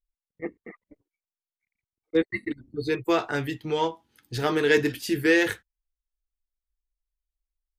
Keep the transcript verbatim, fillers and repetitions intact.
Ouais, oui, la prochaine fois, invite-moi. Je ramènerai des petits verres.